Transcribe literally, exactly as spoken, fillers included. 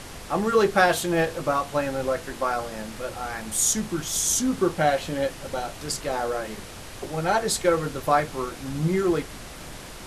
I'm really passionate about playing the electric violin, but I'm super, super passionate about this guy right here. When I discovered the Viper nearly